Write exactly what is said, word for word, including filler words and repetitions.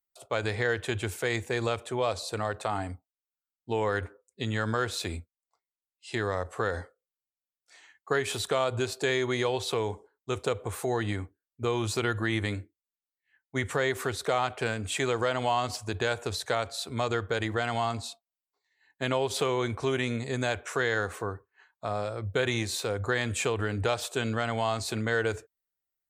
by the heritage of faith they left to us in our time. Lord, in your mercy, hear our prayer. Gracious God, this day we also lift up before you those that are grieving. We pray for Scott and Sheila Renowans, the death of Scott's mother, Betty Renowans, and also including in that prayer for uh, Betty's uh, grandchildren, Dustin Renowans and Meredith